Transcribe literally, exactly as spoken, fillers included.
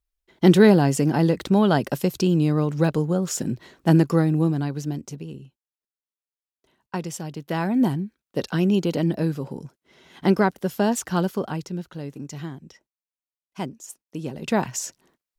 and realising I looked more like a fifteen-year-old Rebel Wilson than the grown woman I was meant to be. I decided there and then that I needed an overhaul, and grabbed the first colourful item of clothing to hand. Hence the yellow dress,